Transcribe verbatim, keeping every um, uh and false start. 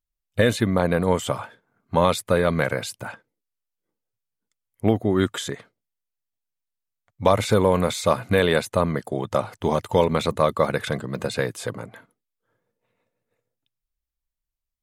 Ensimmäinen osa. Maasta ja merestä. Luku yksi. Barcelonassa neljäs tammikuuta tuhatkolmesataakahdeksankymmentäseitsemän.